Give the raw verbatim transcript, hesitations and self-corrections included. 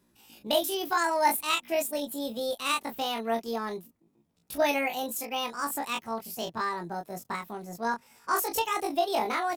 Make sure you follow us at Chris Lee T V, at The Fan Rookie on Twitter, Instagram, also at Culture State Pod on both those platforms as well. Also, check out the video. Not only